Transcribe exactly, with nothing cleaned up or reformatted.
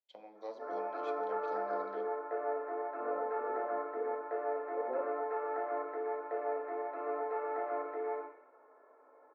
Tamam lazım ya, ondan şimdiden planlayalım ya.